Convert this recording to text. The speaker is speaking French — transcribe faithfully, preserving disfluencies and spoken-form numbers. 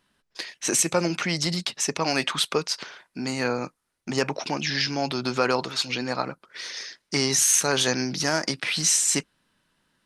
C'est c'est pas non plus idyllique, c'est pas on est tous potes, mais euh, mais il y a beaucoup moins de jugement de, de valeur de façon générale. Et ça, j'aime bien. Et puis, c'est